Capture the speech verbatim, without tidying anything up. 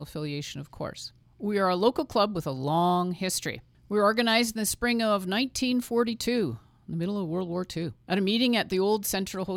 affiliation, of course. We are a local club with a long history. We were organized in the spring of nineteen forty-two, in the middle of World War Two, at a meeting at the old Central Hotel